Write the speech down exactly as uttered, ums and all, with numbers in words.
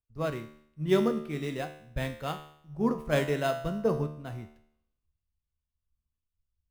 द्वारे नियमन केलेल्या बँका गुड फ्रायडेला बंद होत नाहीत.